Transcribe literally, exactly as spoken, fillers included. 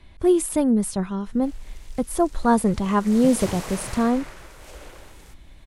Please sing, Mister Hoffman. It's so pleasant to have music at this time.